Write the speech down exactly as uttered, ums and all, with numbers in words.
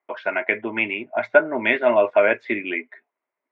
llocs en aquest domini estan només en l'alfabet ciríl·lic.